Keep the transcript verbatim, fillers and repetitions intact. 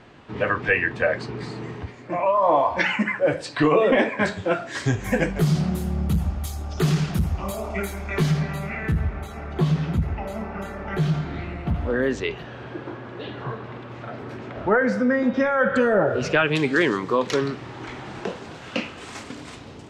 Never pay your taxes. Oh, that's good. Where is he? Where's the main character? He's got to be in the green room. Go open.